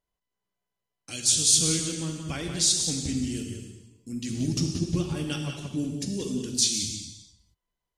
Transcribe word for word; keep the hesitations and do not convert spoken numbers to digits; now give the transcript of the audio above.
Also sollte man beides kombinieren und die Voodoo-Puppe einer Akupunktur unterziehen.